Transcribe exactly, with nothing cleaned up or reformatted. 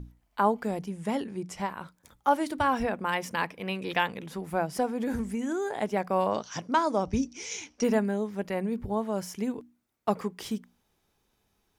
afgøre de valg, vi tager. Og hvis du bare har hørt mig snakke en enkelt gang eller to før, så vil du vide, at jeg går ret meget op i det der med, hvordan vi bruger vores liv, og kunne kigge